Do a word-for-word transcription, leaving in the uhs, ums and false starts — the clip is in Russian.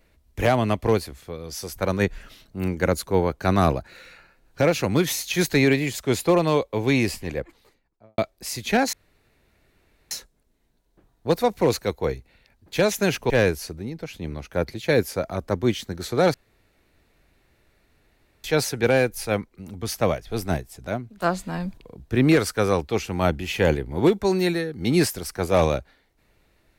прямо напротив, со стороны городского канала. Хорошо, мы чисто юридическую сторону выяснили. Сейчас вот вопрос какой. Частная школа отличается, да не то что немножко, отличается от обычной государственной. Сейчас собирается бастовать, вы знаете, да? Да, знаем. Премьер сказал, то, что мы обещали, мы выполнили. Министр сказала,